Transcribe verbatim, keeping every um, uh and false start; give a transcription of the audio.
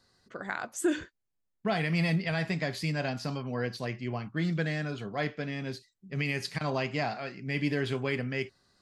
perhaps. Right. I mean, and, and I think I've seen that on some of them where it's like, do you want green bananas or ripe bananas? I mean, it's kind of like, yeah, maybe there's a way to make